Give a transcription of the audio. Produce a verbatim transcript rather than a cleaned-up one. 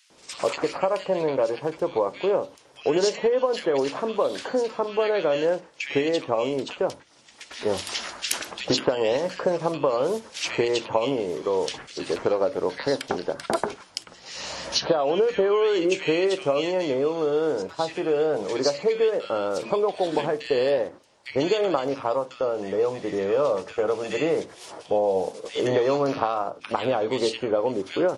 어떻게 타락했는가를 살펴보았고요. 오늘은 세 번째, 우리 삼 번, 큰 삼 번에 가면 죄의 정의 있죠? 예. 뒷장에 큰 삼 번, 죄의 정의로 이제 들어가도록 하겠습니다. 자, 오늘 배울 이 죄의 정의의 내용은 사실은 우리가 세계, 어, 성경 공부할 때 굉장히 많이 다뤘던 내용들이에요. 그래서 여러분들이 뭐, 이 내용은 다 많이 알고 계시리라고 믿고요.